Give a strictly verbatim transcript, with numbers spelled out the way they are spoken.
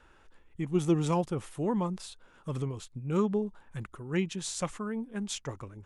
It was the result of four months of the most noble and courageous suffering and struggling.